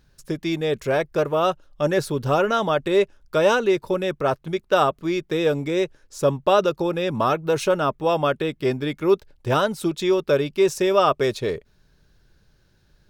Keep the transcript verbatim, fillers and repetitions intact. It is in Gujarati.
સ્થિતિને ટ્રેક કરવા અને સુધારણા માટે કયા લેખોને પ્રાથમિકતા આપવી તે અંગે સંપાદકોને માર્ગદર્શન આપવા માટે કેન્દ્રીકૃત ધ્યાનસૂચીઓ તરીકે સેવા આપે છે.